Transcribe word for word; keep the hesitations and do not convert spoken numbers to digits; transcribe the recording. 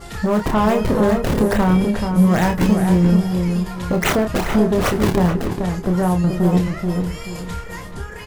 More power to Earth to become more action new, except to this extent, the realm of living.